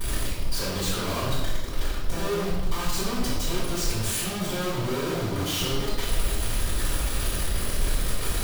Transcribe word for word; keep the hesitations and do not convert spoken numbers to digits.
said Mister Hart. Then, asking him to take this confused old word and reshape it.